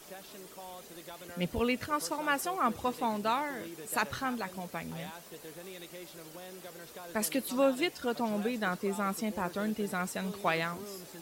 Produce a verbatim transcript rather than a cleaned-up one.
Mais pour les transformations en profondeur, ça prend de l'accompagnement. Parce que tu vas vite retomber dans tes anciens patterns, tes anciennes croyances.